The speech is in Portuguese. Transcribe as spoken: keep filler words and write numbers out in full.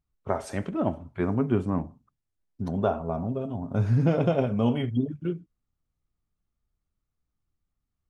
Pra sempre não, pelo amor de Deus, não. Não dá, lá não dá, não. Não me vejo.